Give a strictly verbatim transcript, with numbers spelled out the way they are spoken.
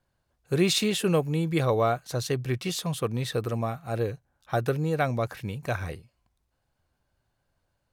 ऋषि सुनकनि बिहावआ सासे ब्रिटिश संसदनि सोद्रोमा आरो हादोरनि रां बाख्रिनि गाहाय।